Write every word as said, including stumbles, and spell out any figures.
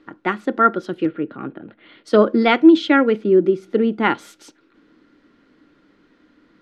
That's the purpose of your free content. So let me share with you these three tests.